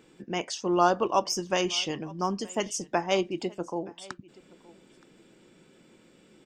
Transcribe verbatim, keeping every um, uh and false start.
makes reliable observation of non-defensive behavior difficult.